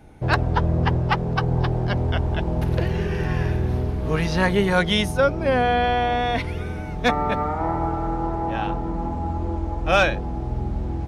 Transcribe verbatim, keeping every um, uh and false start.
우리 자기 여기 있었네. 야, 어이.